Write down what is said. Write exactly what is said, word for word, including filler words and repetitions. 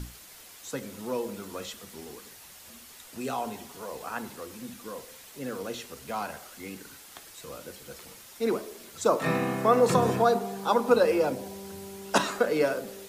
so they can grow in the relationship with the Lord. We all need to grow. I need to grow. You need to grow in a relationship with God, our Creator. So uh, that's what that's for. Anyway, so fun little song to play. I'm gonna put a um, a, a